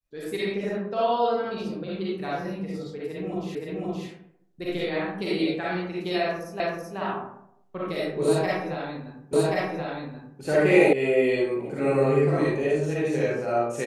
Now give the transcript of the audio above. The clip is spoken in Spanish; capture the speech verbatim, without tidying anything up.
Entonces tiene que ser toda una misión para infiltrarse en que sospechen mucho, sospechen mucho, de que vean que directamente quiera ser esclavo, porque pues la cárcel la venda, la cárcel la venda. O sea que eh, cronológicamente esa serie se, se